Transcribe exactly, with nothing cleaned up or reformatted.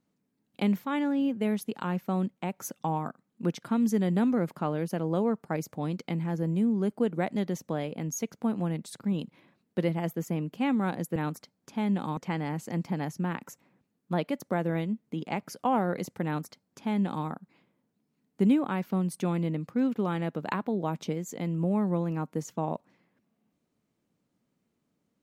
And finally, there's the iPhone X R, which comes in a number of colors at a lower price point and has a new liquid retina display and six point one inch screen, but it has the same camera as the announced ten R, ten S, and ten S Max. Like its brethren, the X R is pronounced ten R. The new iPhones join an improved lineup of Apple Watches and more rolling out this fall.